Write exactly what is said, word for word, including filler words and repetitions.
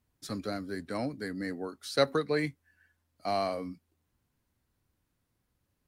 Sometimes they don't. They may work separately. Um,